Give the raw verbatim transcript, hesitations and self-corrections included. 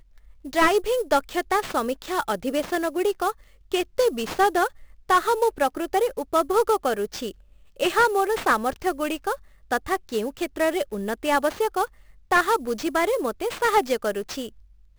Driving ଦକ୍ଷତା ସମୀକ୍ଷା ଅଧିବେଶନଗୁଡ଼ିକ କେତେ ବିଶଦ ତାହା ମୁଁ ପ୍ରକୃତରେ ଉପଭୋଗ କରୁଛି। ଏହା ମୋର ସାମର୍ଥ୍ୟଗୁଡ଼ିକ ତଥା କେଉଁ କ୍ଷେତ୍ରରେ ଉନ୍ନତି ଆବଶ୍ୟକ ତାହା ବୁଝିବାରେ ମୋତେ ସାହାଯ୍ୟ କରୁଛି।